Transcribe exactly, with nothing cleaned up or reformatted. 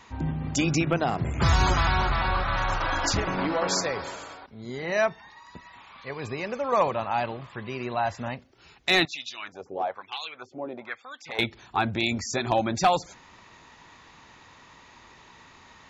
Didi Banami. Tim, you are safe. Yep. It was the end of the road on Idol for Didi last night. And she joins us live from Hollywood this morning to give her take on being sent home and tell us